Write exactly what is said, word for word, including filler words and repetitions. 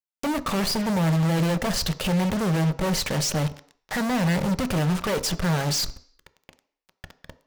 In the course of the morning Lady Augusta came into the room boisterously, her manner indicative of great surprise.